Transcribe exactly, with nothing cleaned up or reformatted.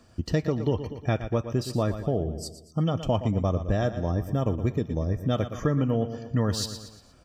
You take a look at what this life holds. I'm not talking about a bad life, not a wicked life, not a criminal, nor a